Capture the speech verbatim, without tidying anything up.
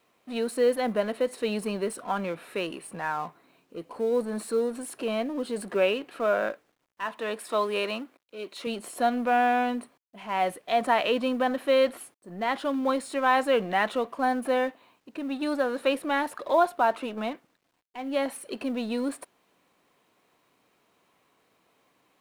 Uses and benefits for using this on your face. Now, it cools and soothes the skin, which is great for after exfoliating. It treats sunburns, it has anti-aging benefits, it's a natural moisturizer, natural cleanser. It can be used as a face mask or a spa treatment. And yes, it can be used